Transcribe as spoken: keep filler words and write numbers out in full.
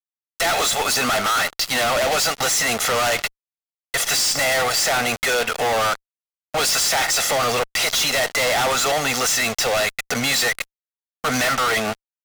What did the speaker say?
that was what was in my mind, you know? I wasn't listening for, like, if the snare was sounding good or was the saxophone a little pitchy that day. I was only listening to, like, the music, remembering